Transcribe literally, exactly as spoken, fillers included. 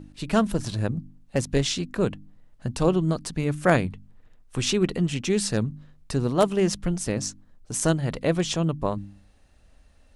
She comforted him as best she could, and told him not to be afraid, for she would introduce him to the loveliest princess the sun had ever shone upon.